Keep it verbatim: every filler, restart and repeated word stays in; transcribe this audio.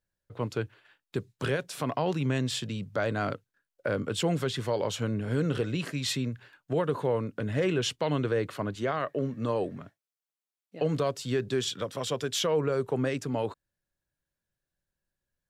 Want de, de pret van al die mensen die bijna um, het Songfestival als hun, hun religie zien, worden gewoon een hele spannende week van het jaar ontnomen. Ja. Omdat je dus, dat was altijd zo leuk om mee te mogen.